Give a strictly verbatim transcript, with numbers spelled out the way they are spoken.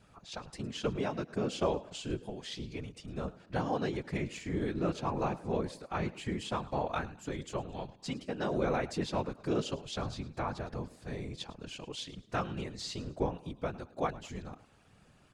想听什么样的歌手是剖析给你听呢？然后呢，也可以去乐唱 Live Voice 的 I G 上报按追踪哦。今天呢，我要来介绍的歌手，相信大家都非常的熟悉，当年星光一般的冠军啊。